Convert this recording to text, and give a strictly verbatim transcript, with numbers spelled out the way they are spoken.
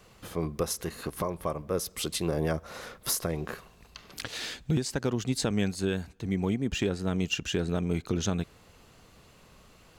bez tych fanfar, bez przecinania wstęg. No jest taka różnica między tymi moimi przyjazdami czy przyjazdami moich koleżanek